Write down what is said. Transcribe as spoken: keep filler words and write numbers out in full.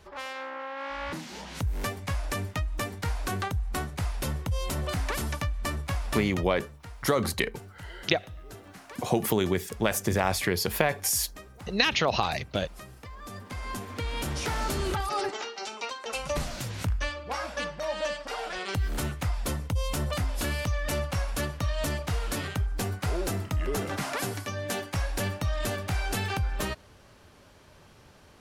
What drugs do. Yeah. Hopefully with less disastrous effects. Natural high, but